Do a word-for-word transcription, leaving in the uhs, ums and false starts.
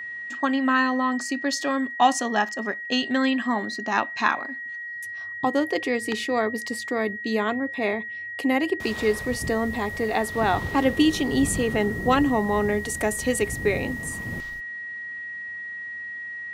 twenty mile long superstorm also left over eight million homes without power. Although the Jersey Shore was destroyed beyond repair, Connecticut beaches were still impacted as well. At a beach in East Haven, one homeowner discussed his experience.